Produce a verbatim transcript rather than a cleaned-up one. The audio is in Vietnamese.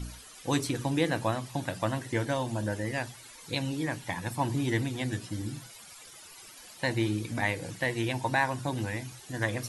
Ôi chị không biết là có không phải có năng khiếu đâu, mà đợt đấy là em nghĩ là cả cái phòng thi đấy mình em được chín. Tại vì bài tại vì em có ba con không rồi ấy, nên là em